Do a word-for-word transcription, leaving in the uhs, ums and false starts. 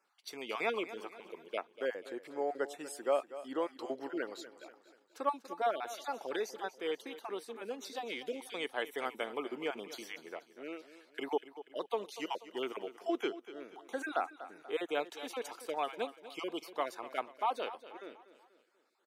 미치는 영향을 분석한 겁니다. 네, 제이피모건과 체이스가 이런 도구를 내놓습니다. 트럼프가 시장 거래 시간대에 트위터를 쓰면은 시장의 유동성이 발생한다는 걸 의미하는 지수입니다. 음. 그리고 어떤 기업, 예를 들어 뭐 포드, 음. 테슬라에 대한 트윗을 작성하면은 기업의 주가가 잠깐 빠져요. 음.